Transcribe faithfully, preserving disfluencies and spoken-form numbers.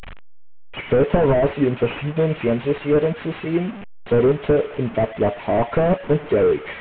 Später war sie in verschiedenen Fernsehserien zu sehen, darunter in Butler Parker und Derrick.